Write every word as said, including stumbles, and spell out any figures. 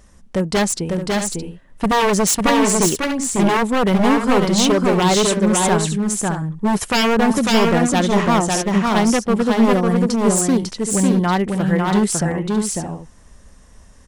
though dusty, though dusty, for there was a spring seat, and over it a new hood to shield the riders from the sun. Ruth followed Uncle Jabez out of the house and climbed up over the rail and into the seat when he nodded for her to do so.